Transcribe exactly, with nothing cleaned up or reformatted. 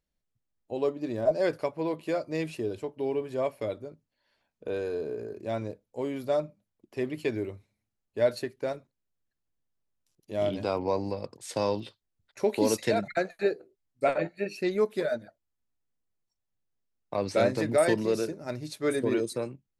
Olabilir yani. Evet, Kapadokya Nevşehir'de. Çok doğru bir cevap verdin. Ee, yani o yüzden tebrik ediyorum. Gerçekten İyi yani. daha valla sağ ol. Çok Bu arada iyisin ya. tele... Bence bence şey yok yani. Abi sen Bence zaten bu gayet soruları iyisin. Hani hiç böyle bir soruyorsan